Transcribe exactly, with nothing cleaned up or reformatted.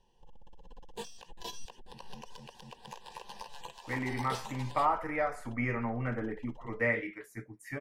Quelli rimasti in patria subirono una delle più crudeli persecuzioni